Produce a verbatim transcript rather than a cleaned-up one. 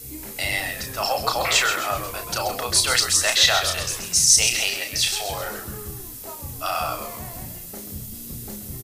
And the whole culture of adult bookstores and sex shops as these safe havens for um,